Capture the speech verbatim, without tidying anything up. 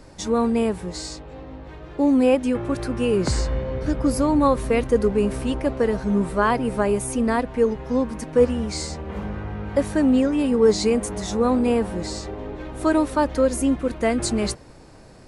João Neves. Um médio português recusou uma oferta do Benfica para renovar e vai assinar pelo Clube de Paris. A família e o agente de João Neves foram fatores importantes nesta